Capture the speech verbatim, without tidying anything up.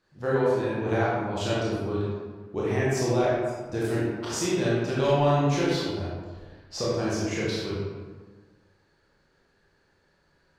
Very often it would happen, Baal Shem Tov would, would hand select different chassidim to go on trips with him. Sometimes the trips would